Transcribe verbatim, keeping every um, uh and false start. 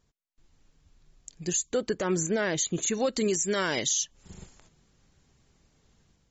Да что ты там знаешь? Ничего ты не знаешь.